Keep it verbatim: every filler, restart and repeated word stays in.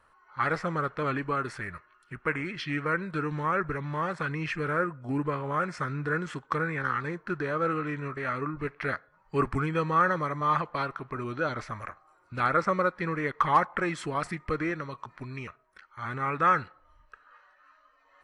அரச மரத்தை வழிபாடு செய்யணும். இப்படி சிவன், திருமால், பிரம்மா, சனீஸ்வரர், குரு பகவான், சந்திரன், சுக்கிரன் என அனைத்து தேவர்களினுடைய அருள் பெற்ற ஒரு புனிதமான மரமாக பார்க்கப்படுவது அரச மரம். இந்த அரச மரத்தினுடைய காற்றை சுவாசிப்பதே நமக்கு புண்ணியம். அதனால்தான்